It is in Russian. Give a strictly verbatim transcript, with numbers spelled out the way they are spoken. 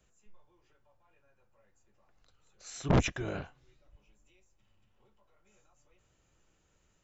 сучка